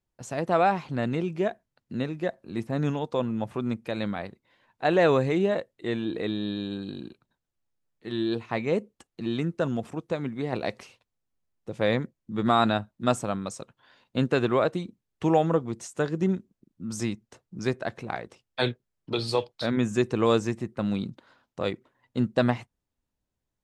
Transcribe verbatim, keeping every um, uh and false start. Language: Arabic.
ساعتها بقى احنا نلجأ نلجأ لتاني نقطة المفروض نتكلم عليها، ألا وهي ال ال الحاجات اللي انت المفروض تعمل بيها الأكل. انت فاهم؟ بمعنى مثلا مثلا انت دلوقتي طول عمرك بتستخدم زيت زيت أكل عادي. حلو. بالظبط. فاهم؟ الزيت اللي هو زيت التموين. طيب انت